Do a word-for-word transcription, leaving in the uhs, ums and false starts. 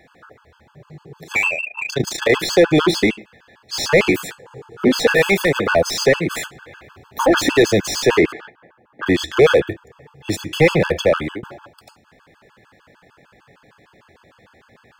Safe, said Lucy. Safe? Who said anything about safe? Of course it isn't safe. It is good. He's the king, I tell you.